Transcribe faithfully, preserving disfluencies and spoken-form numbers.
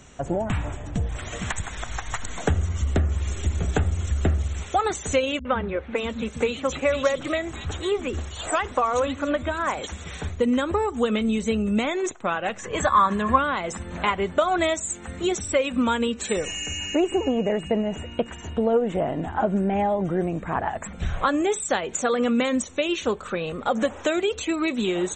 That's more. Want to save on your fancy facial care regimen? Easy. Try borrowing from the guys. The number of women using men's products is on the rise. Added bonus, you save money too. Recently, there's been this explosion of male grooming products. On this site selling a men's facial cream, of the thirty-two reviews,